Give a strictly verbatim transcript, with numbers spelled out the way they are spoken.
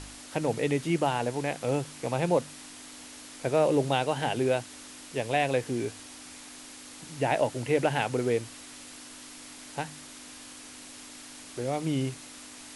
ขนม Energy Bar อะไรพวกนี้เออเก็บมาให้หมดแล้วก็ลงมาก็หาเรืออย่างแรกเลยคือย้ายออกกรุงเทพแล้วหาบริเวณฮะแปลว่ามี